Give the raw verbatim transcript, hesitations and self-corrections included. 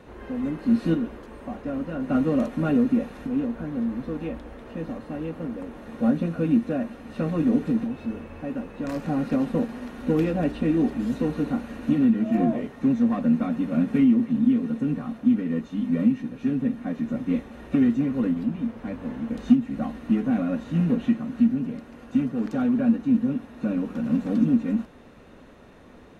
我们只是把加油站当做了卖油点，没有看成零售店，缺少商业氛围，完全可以在销售油品同时开展交叉销售，多业态切入零售市场。业内人士认为，中石化等大集团非油品业务的增长，意味着其原始的身份开始转变，这为今后的盈利开拓了一个新渠道，也带来了新的市场竞争点。今后加油站的竞争将有可能从目前